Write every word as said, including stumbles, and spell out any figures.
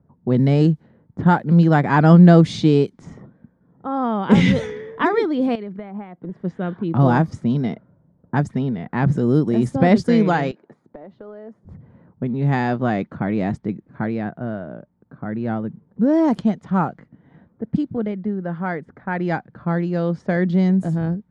when they talk to me like I don't know shit. Oh, I, re- I really hate if that happens for some people. Oh, I've seen it. I've seen it. Absolutely. That's Especially so like specialists when you have like cardiac, cardiac, uh, cardiology. Bleh, I can't talk. The people that do the hearts, cardio, cardio surgeons. Uh-huh.